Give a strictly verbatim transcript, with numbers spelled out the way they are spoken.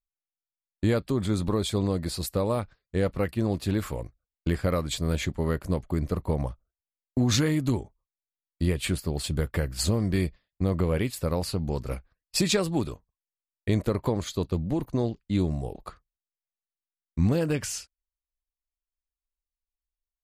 Я тут же сбросил ноги со стола и опрокинул телефон, лихорадочно нащупывая кнопку интеркома. «Уже иду!» Я чувствовал себя как зомби, но говорить старался бодро. «Сейчас буду!» Интерком что-то буркнул и умолк. Медекс